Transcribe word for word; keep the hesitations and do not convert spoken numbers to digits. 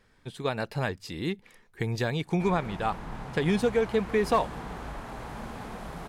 선수가 나타날지 굉장히 궁금합니다. 자, 윤석열 캠프에서